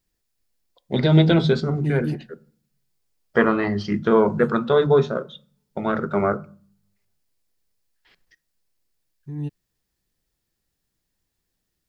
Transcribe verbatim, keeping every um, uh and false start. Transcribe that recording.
Últimamente no estoy haciendo mucho Y, y- ejercicio, pero necesito, de pronto hoy voy, ¿sabes? Como a retomar.